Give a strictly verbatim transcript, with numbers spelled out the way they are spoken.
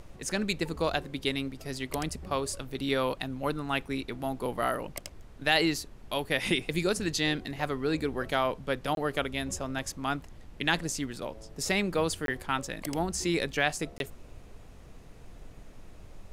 It's going to be difficult at the beginning because you're going to post a video and more than likely it won't go viral. That is okay. If you go to the gym and have a really good workout but don't work out again until next month, you're not going to see results. The same goes for your content. You won't see a drastic difference